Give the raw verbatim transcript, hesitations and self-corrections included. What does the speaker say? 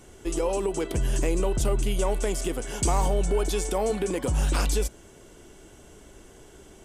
Yola whipping, ain't no turkey on Thanksgiving. My homeboy just domed the nigga. I just